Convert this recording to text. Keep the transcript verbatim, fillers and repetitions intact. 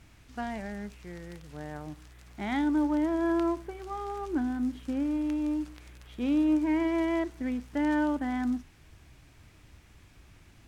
by Ursher's well, and a wealthy woman she, she had three stout and